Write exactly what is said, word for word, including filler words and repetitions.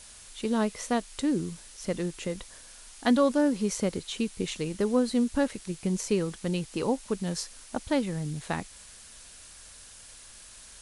"She likes that too," said Ughtred, and although he said it sheepishly, there was imperfectly concealed beneath the awkwardness a pleasure in the fact.